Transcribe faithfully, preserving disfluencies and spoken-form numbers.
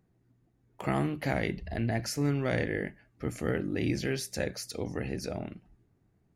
Cronkite, an excellent writer, preferred Lasser's text over his own.